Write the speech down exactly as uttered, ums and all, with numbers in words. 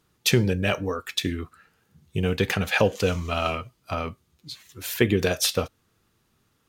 tune the network to, you know, to kind of help them uh, uh, figure that stuff.